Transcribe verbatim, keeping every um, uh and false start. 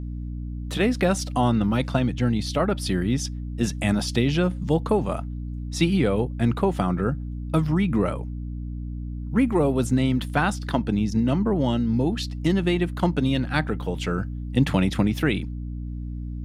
Today's guest on the My Climate Journey Startup Series is Anastasia Volkova, C E O and co-founder of Regrow. Regrow was named Fast Company's number one most innovative company in agriculture in twenty twenty-three.